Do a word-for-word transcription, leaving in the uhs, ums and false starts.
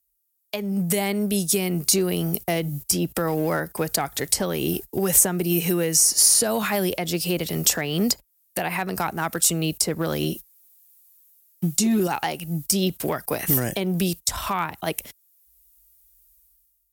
and then begin doing a deeper work with Doctor Tilley, with somebody who is so highly educated and trained that I haven't gotten the opportunity to really do that like deep work with right. and be taught. Like